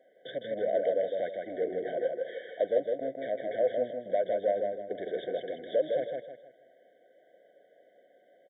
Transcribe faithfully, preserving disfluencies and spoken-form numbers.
hat eine Arbeitszeit in der Unihalle. Ansonsten Kaffee kaufen, weiter sagen und es ist noch am Sonntag.